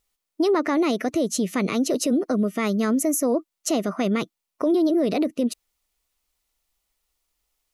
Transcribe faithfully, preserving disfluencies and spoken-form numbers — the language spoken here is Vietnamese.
Những báo cáo này có thể chỉ phản ánh triệu chứng ở một vài nhóm dân số, trẻ và khỏe mạnh, cũng như những người đã được tiêm chủng.